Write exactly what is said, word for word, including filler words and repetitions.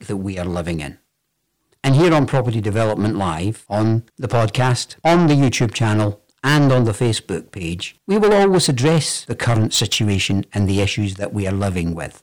that we are living in. And here on Property Development Live, on the podcast, on the YouTube channel, and on the Facebook page, we will always address the current situation and the issues that we are living with.